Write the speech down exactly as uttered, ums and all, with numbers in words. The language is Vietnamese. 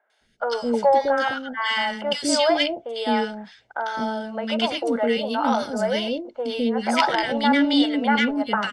Ừ, Ừ, cô cái cô ca ca là Q Q Q ấy ấy thì, thì, ờ, ờ, ờ, ờ, mấy mấy cái cái thành thành phố phố đấy đấy thì nó nó ở ở dưới, dưới thì thì nó sẽ nó gọi sẽ là gọi là Minami là Minami là miền Bắc Nhật Bản.